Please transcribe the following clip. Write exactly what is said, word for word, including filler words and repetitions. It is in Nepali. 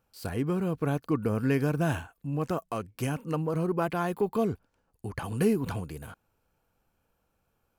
साइबर अपराधको डरले गर्दा म त अज्ञात नम्बरहरूबाट आएको कल उठाउँदै उठाउँदिनँ।